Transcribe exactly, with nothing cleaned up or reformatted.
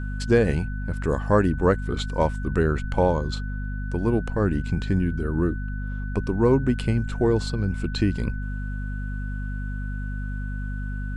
Next day, after a hearty breakfast off the bear's paws, the little party continued their route, but the road became toilsome and fatiguing.